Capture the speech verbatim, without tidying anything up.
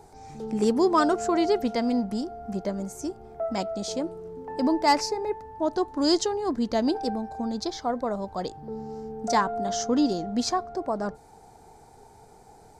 লেবু মানব শরীরে vitamin B, vitamin C, magnesium এবং ক্যালসিয়ামের মতো প্রয়োজনীয় ভিটামিন এবং খনিজের সরবরাহ করে, যা আপনার শরীরের বিষাক্ত পদার্থ